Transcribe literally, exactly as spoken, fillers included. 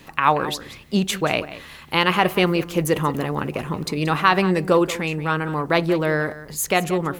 hours each way. And I had a family of kids at home that I wanted to get home to. You know, having the GO train run on a more regular schedule, more